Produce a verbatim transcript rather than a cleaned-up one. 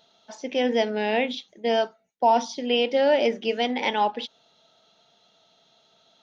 Obstacles emerge, the postulator is given an opportunity